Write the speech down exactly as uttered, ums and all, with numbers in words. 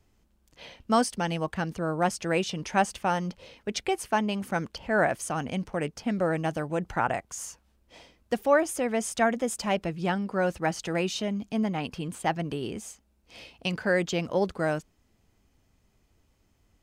Most money will come through a restoration trust fund, which gets funding from tariffs on imported timber and other wood products. The Forest Service started this type of young growth restoration in the nineteen seventies, encouraging old growth